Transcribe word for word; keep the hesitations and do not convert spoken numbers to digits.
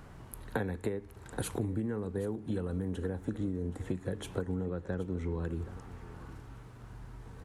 En aquest, es combina la veu i elements gràfics identificats per un avatar d'usuari.